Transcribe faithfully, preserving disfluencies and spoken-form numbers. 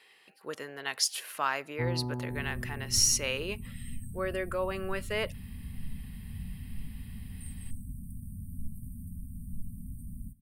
within the next five years, but they're gonna kind of say where they're going with it.